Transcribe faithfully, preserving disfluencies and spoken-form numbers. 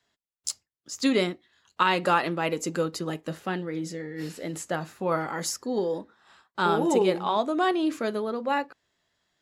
student, I got invited to go to like the fundraisers and stuff for our school um, to get all the money for the little black